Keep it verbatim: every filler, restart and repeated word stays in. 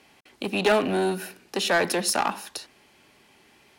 If you don't move, the shards are soft.